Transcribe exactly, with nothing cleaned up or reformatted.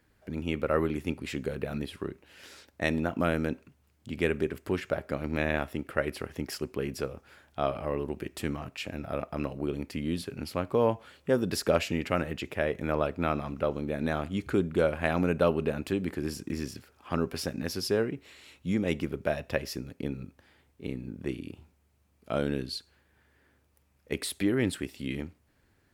happening here, but I really think we should go down this route. And in that moment, you get a bit of pushback going, man, I think crates or I think slip leads are, are, are a little bit too much and I, I'm not willing to use it. And it's like, oh, you have the discussion, you're trying to educate, and they're like, no, no, I'm doubling down. Now, you could go, hey, I'm going to double down too because this, this is one hundred percent necessary. You may give a bad taste in the, in, in the owner's experience with you,